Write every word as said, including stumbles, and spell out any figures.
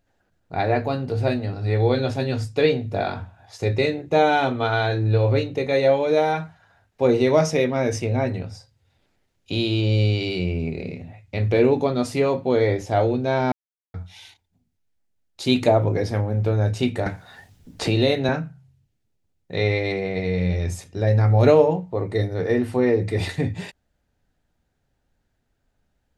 ¿Hará cuántos años? Llegó en los años treinta, setenta más los veinte que hay ahora, pues llegó hace más de cien años. Y en Perú conoció pues a una chica, porque en ese momento una chica chilena, eh, la enamoró, porque él fue el que